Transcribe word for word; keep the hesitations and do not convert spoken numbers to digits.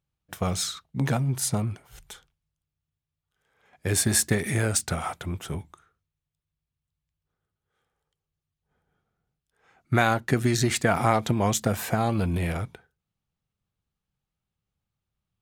etwas ganz sanft. Es ist der erste Atemzug. Merke, wie sich der Atem aus der Ferne nähert.